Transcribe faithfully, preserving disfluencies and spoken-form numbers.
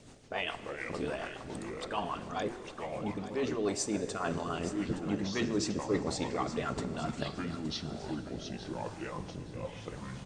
Bam, look at that. It's gone, right? You can visually see the timeline. You can visually see the frequency drop down to nothing.